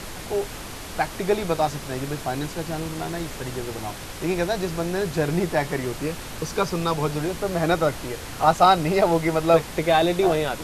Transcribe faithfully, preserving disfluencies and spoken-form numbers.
को प्रैक्टिकली बता सकते हैं कि भाई फाइनेंस का चैनल बनाना है, इस तरीके से बनाओ। लेकिन कहता है जिस बंदे ने जर्नी तय करी होती है उसका सुनना बहुत जरूरी है, तो मेहनत रखती है, आसान नहीं है वो कि मतलब प्रैक्टिकलिटी वहीं आती